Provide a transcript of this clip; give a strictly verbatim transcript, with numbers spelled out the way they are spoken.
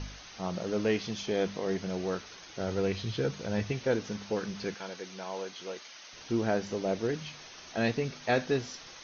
um, a relationship or even a work uh, relationship. And I think that it's important to kind of acknowledge like who has the leverage. And I think at this